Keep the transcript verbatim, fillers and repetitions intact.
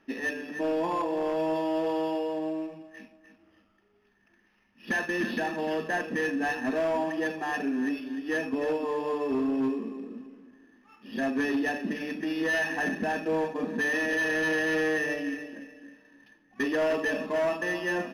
شب شهادت زهرای مریه و شب یتیمی حسن و حسین به یاد خانه